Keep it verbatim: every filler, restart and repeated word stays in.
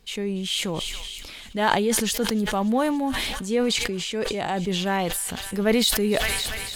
еще и еще. Да, а если что-то не по-моему, девочка еще и обижается. Говорит, что ее